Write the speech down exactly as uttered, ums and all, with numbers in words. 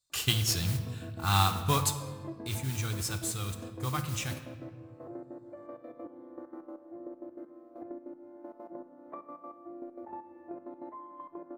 Keating. Uh, but if you enjoyed this episode, go back and check